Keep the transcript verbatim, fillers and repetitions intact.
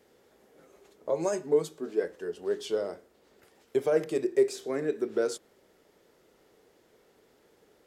Unlike most projectors, which, uh, if I could explain it the best